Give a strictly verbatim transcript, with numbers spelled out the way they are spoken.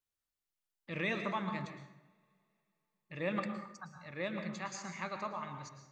الريال طبعا ما كانش الريال ما كانش احسن الريال ما كانش احسن حاجه طبعا، بس